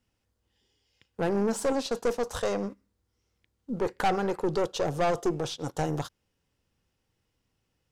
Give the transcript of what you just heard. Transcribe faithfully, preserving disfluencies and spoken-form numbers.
ואני מנסה לשתף אתכם בכמה נקודות שעברתי בשנתיים וחצי.